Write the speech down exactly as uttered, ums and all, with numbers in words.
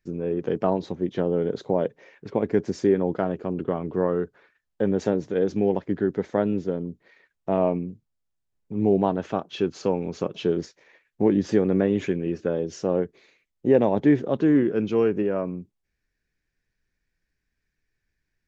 and they they bounce off each other, and it's quite it's quite good to see an organic underground grow, in the sense that it's more like a group of friends and um, more manufactured songs, such as what you see on the mainstream these days. So yeah, no, I do I do enjoy the um